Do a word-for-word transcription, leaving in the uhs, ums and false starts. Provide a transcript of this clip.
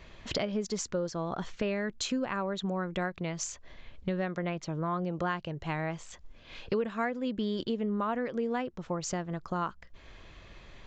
At his disposal, a fair two hours more of darkness. November nights are long and black in Paris. It would hardly be even moderately light before seven o'clock.